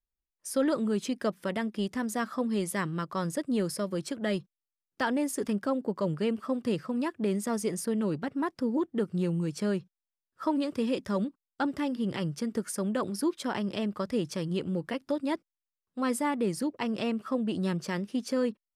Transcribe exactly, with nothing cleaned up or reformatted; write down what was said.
Số lượng người truy cập và đăng ký tham gia không hề giảm mà còn rất nhiều so với trước đây. Tạo nên sự thành công của cổng game không thể không nhắc đến giao diện sôi nổi bắt mắt thu hút được nhiều người chơi. Không những thế, hệ thống, âm thanh, hình ảnh chân thực sống động giúp cho anh em có thể trải nghiệm một cách tốt nhất. Ngoài ra, để giúp anh em không bị nhàm chán khi chơi,